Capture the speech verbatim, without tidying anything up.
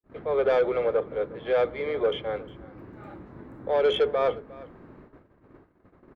اتفاق درگونه مداخلات جوی می باشند. بارش برق